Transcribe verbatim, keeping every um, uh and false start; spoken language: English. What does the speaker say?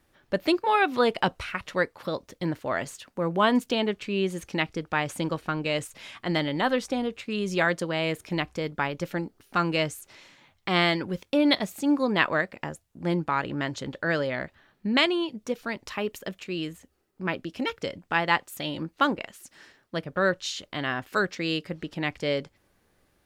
But think more of like a patchwork quilt in the forest, where one stand of trees is connected by a single fungus, and then another stand of trees yards away is connected by a different fungus. And within a single network, as Lynn Boddy mentioned earlier, many different types of trees might be connected by that same fungus. Like a birch and a fir tree could be connected.